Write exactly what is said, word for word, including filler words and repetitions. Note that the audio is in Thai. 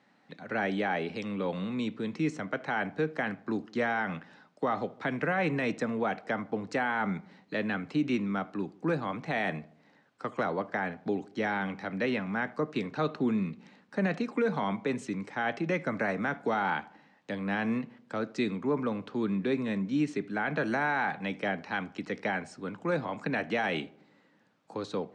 รายใหญ่เฮงหลงมีพื้นที่สัมปทานเพื่อการปลูกยางกว่า หกพัน ไร่ในจังหวัดกำปงจามและนำที่ดินมาปลูกกล้วยหอมแทนเขากล่าวว่าการปลูกยางทำได้อย่างมากก็เพียงเท่าทุนขณะที่กล้วยหอมเป็นสินค้าที่ได้กำไรมากกว่าดังนั้นเขาจึงร่วมลงทุนด้วยเงินยี่สิบล้านดอลลาร์ในการทำกิจการสวนกล้วยหอมขนาดใหญ่โฆษก